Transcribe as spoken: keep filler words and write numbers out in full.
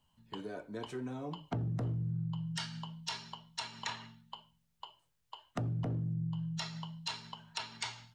Hear that metronome?